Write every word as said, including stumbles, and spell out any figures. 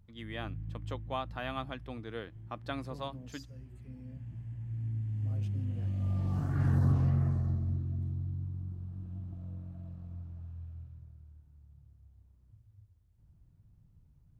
하기 위한 접촉과 다양한 활동들을 앞장서서 추